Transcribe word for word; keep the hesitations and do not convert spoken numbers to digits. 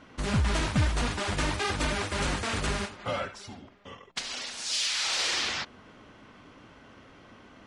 Axel.